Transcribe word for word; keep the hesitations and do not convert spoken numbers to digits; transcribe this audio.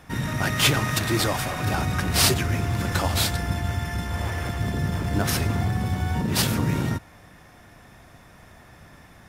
I jumped at his offer without considering the cost. Nothing is free.